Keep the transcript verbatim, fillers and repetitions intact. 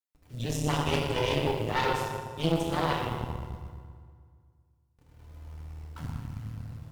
Just not being able to guys in time.